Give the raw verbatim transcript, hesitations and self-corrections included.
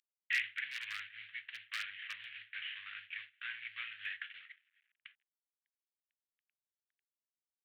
È il primo romanzo in cui compare il famoso personaggio Hannibal Lecter.